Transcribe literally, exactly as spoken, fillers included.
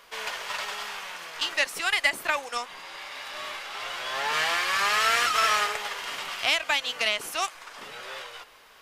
inversione, destra uno, erba in ingresso,